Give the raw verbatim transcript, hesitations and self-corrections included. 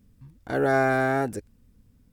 Aradzic.